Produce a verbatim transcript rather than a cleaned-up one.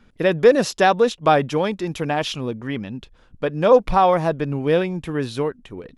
It had been established by joint international agreement, but no power had been willing to resort to it.